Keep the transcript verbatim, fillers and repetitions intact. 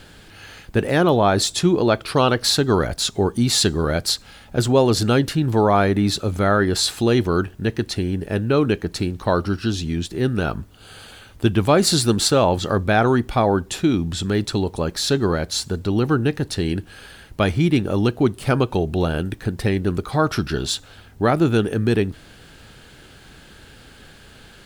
that analyzed two electronic cigarettes, or e-cigarettes, as well as nineteen varieties of various flavored, nicotine, and no-nicotine cartridges used in them. The devices themselves are battery-powered tubes made to look like cigarettes that deliver nicotine by heating a liquid chemical blend contained in the cartridges, rather than emitting